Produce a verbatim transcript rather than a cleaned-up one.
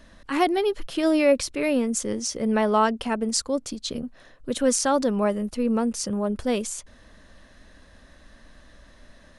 I had many peculiar experiences in my log cabin school teaching, which was seldom more than three months in one place.